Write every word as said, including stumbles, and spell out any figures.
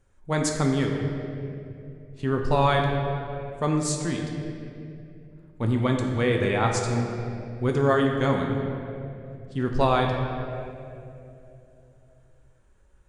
Whence come you? He replied, From the street. When he went away, they asked him, Whither are you going? He replied,